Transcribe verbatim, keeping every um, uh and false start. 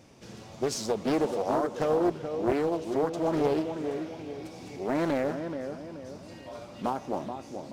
This is a beautiful hard code, wheel, four twenty-eight, ran air, Mach one.